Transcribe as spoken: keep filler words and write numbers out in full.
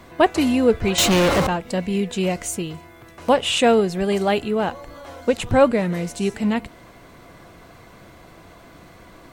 What do you appreciate about W G X C? What shows really light you up? Which programmers do you connect